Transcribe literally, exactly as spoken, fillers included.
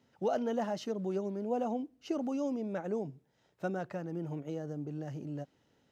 وأن لها شرب يوم ولهم شرب يوم معلوم، فما كان منهم عياذا بالله إلا